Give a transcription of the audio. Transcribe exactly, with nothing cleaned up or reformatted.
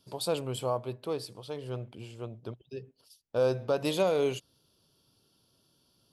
C'est pour ça que je me suis rappelé de toi et c'est pour ça que je viens de, je viens de te demander. Euh, bah déjà, euh, je-